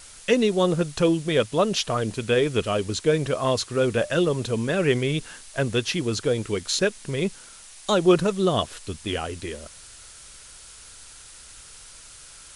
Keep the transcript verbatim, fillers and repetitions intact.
Anyone had told me at lunchtime today that I was going to ask Rhoda Ellam to marry me and that she was going to accept me, I would have laughed at the idea.